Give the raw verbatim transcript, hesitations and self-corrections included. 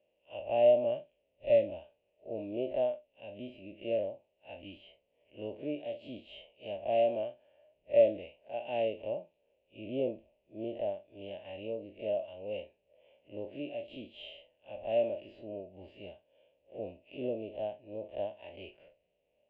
ayama ema kuom mita abich gi piero abich. Lokri achich e apaya embe ka ae to iriemb mita mia ariyo gi piero ang'wen. Lokri achich apaya ma Kisumu Busia kuom kilomita nukta adek.